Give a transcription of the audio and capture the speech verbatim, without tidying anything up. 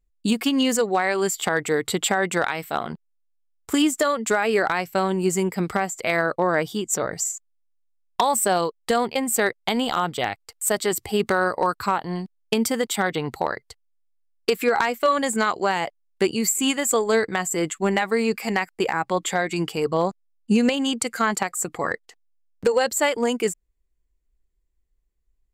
You can use a wireless charger to charge your iPhone. Please don't dry your iPhone using compressed air or a heat source. Also, don't insert any object, such as paper or cotton, into the charging port. If your iPhone is not wet, but you see this alert message whenever you connect the Apple charging cable, you may need to contact support. The website link is